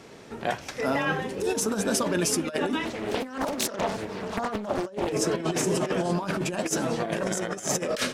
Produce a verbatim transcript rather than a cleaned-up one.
Yeah. Um, yeah, so that's, that's what I've been listening to lately. And also, I'm not lately, so I've been listening to a bit more Michael Jackson. This is it.